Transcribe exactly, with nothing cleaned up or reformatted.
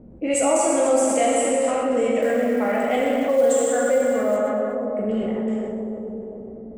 It is also the most densely populated urban part of any Polish urban rural gmina.